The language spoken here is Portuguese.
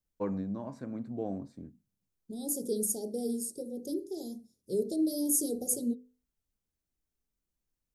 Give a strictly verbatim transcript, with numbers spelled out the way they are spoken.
Nossa, é muito bom, assim. Nossa, quem sabe é isso que eu vou tentar. Eu também, assim, eu passei